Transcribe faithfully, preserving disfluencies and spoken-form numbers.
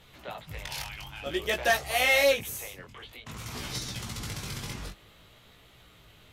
Let me get that ace!